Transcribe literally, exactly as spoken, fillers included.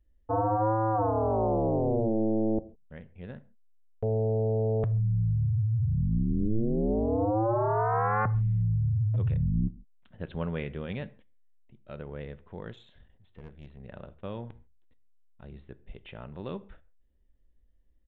Right, hear that? Okay, that's one way of doing it. The other way, of course, instead of using the L F O, I'll use the pitch envelope.